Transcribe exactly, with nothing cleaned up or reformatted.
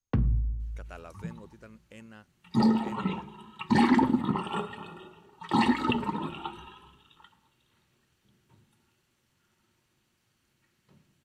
Καταλαβαίνω ότι ήταν ένα... ένα...